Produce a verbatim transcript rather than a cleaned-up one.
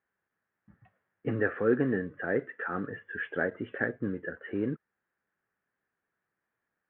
In der folgenden Zeit kam es zu Streitigkeiten mit Athen.